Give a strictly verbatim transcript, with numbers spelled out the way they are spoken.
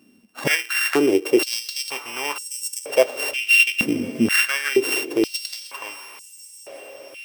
Northeast of